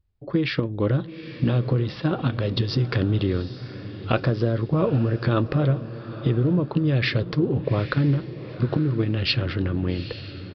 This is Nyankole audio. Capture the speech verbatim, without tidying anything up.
Kweshongora nakoresa akajozi ka miliyoni akazarwa omuri Kampala ebiro makumi ashatu okwakana rukumi rwenda nshanju na mwenda.